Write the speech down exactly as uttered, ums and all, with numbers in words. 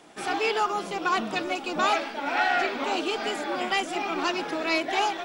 सभी लोगों से बात करने के बाद जिनके हित इस निर्णय से प्रभावित हो रहे थे